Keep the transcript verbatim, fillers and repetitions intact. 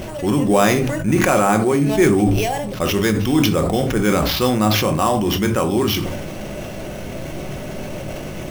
Uruguai, Nicarágua e Peru. A juventude da Confederação Nacional dos Metalúrgicos